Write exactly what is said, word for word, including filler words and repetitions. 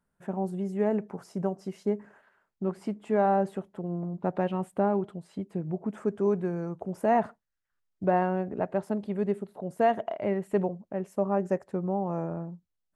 références visuelles pour s'identifier. Donc, si tu as sur ton, ta page Insta ou ton site beaucoup de photos de concerts, ben, la personne qui veut des photos de concerts, elle, c'est bon, elle saura exactement euh,